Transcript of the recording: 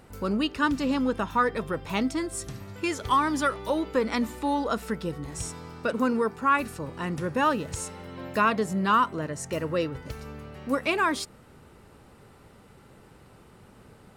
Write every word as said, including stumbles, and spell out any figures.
When we come to Him with a heart of repentance, His arms are open and full of forgiveness. But when we're prideful and rebellious, God does not let us get away with it. We're in our